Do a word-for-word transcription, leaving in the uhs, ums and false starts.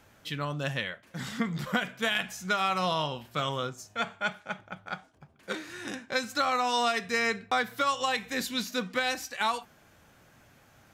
on the hair. But that's not all, fellas. That's not all I did. I felt like this was the best outfit